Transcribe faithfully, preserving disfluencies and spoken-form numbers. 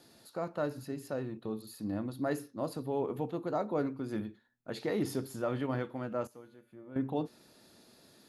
Os cartazes, não sei se saíram em todos os cinemas, mas, nossa, eu vou, eu vou procurar agora, inclusive. Acho que é isso. Eu precisava de uma recomendação de filme. Eu encontro